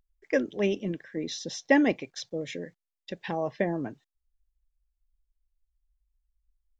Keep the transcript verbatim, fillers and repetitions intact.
significantly increase systemic exposure to palifermin.